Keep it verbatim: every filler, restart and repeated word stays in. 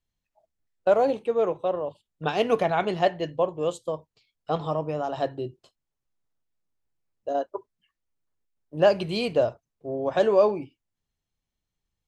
الراجل كبر وخرف، مع انه كان عامل هدد برضه يا اسطى. يا نهار ابيض على هدد. ده لا، جديده وحلوه قوي.